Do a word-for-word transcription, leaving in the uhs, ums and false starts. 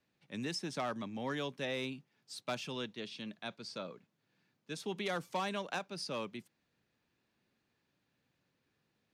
and this is our Memorial Day Special Edition episode. This will be our final episode before